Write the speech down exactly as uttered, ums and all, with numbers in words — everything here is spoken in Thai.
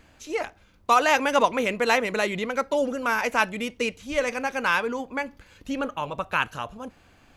เชี่ยตอนแรกแม่งก็บอกไม่เห็นเป็นไรไม่เห็นเป็นไรอยู่ดีมันก็ตุ้มขึ้นมาไอสัตว์อยู่ดีติดที่อะไรกันนักหนาไม่รู้แม่งที่มันออกมาประกาศข่าวเพราะมัน